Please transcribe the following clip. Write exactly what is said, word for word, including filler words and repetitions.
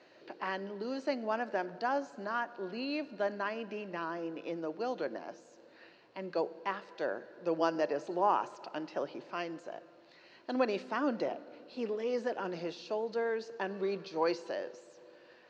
And losing one of them does not leave the ninety-nine in the wilderness and go after the one that is lost until he finds it. And when he found it, he lays it on his shoulders and rejoices.